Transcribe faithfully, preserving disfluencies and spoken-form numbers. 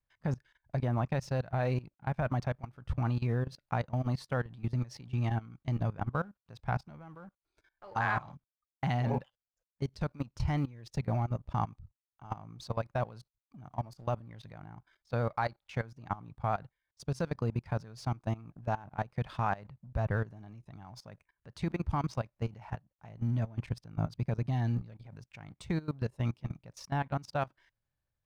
'Cause, again, like I said, I I've had my Type one for twenty years. I only started using the C G M in November, this past November. Oh, wow. Um, Oh. and it took me ten years to go on the pump. Um, so, like, that was, you know, almost eleven years ago now. So I chose the Omnipod specifically because it was something that I could hide better than anything else. Like, the tubing pumps, like, they had I had no interest in those because, again, like, you have this giant tube, the thing can get snagged on stuff.